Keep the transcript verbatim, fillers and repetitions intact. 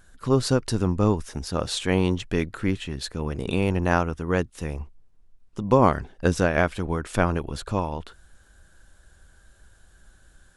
close up to them both and saw strange big creatures going in and out of the red thing. The barn, as I afterward found it was called.